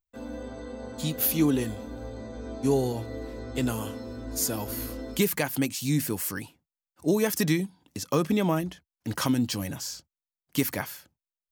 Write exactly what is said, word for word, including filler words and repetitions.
Keep fueling your inner self. giffgaff makes you feel free. All you have to do is open your mind and come and join us. giffgaff.